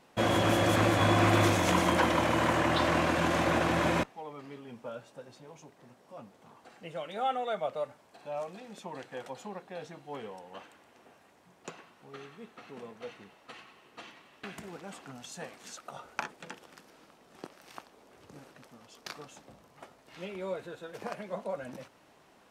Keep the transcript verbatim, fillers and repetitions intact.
Kolmen millin päästä ei se osuttanut kantaa. Niin se on ihan olematon. Tää on niin surkea, kun surkea se voi olla. Voi vittuilla veti. Kuule, äsken on seiska. Merkki taas kasvaa. Niin joo, se oli vähän kokoinen. Niin.